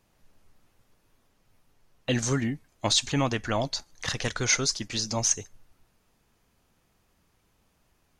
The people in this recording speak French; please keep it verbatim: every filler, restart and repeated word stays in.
Elle voulut, en supplément des plantes, créer quelque chose qui puisse danser.